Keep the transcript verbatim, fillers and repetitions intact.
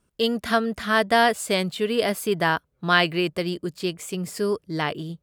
ꯏꯪꯊꯝ ꯊꯥꯗ ꯁꯦꯡꯆ꯭ꯋꯦꯔꯤ ꯑꯁꯤꯗ ꯃꯥꯏꯒ꯭ꯔꯦꯇꯔꯤ ꯎꯆꯦꯛꯁꯤꯡꯁꯨ ꯂꯥꯛꯏ꯫